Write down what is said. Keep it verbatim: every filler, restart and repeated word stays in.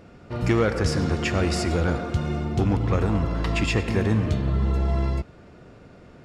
Güvertesinde çay, sigara, umutların, çiçeklerin,